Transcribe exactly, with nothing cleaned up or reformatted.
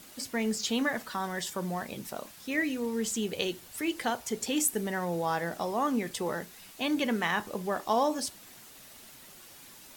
Springs Chamber of Commerce for more info. Here you will receive a free cup to taste the mineral water along your tour and get a map of where all the